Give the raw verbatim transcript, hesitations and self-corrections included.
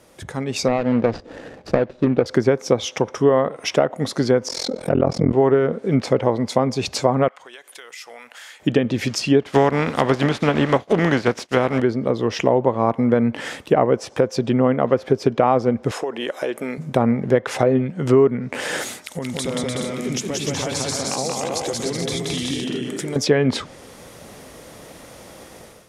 Kann ich sagen, dass seitdem das Gesetz, das Strukturstärkungsgesetz erlassen wurde, in zwanzig zwanzig zweihundert Projekte schon identifiziert wurden, aber sie müssen dann eben auch umgesetzt werden. Wir sind also schlau beraten, wenn die Arbeitsplätze, die neuen Arbeitsplätze da sind, bevor die alten dann wegfallen würden. Und, Und äh, entsprechend heißt es dann auch, dass der Bund die finanziellen